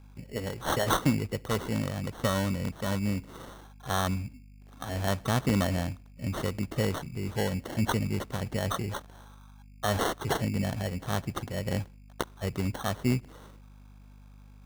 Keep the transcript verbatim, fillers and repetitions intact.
I see the person on the phone and telling me, um, I have coffee in my hand, and said because the whole intention of this podcast is us just hanging out having coffee together, I drink coffee,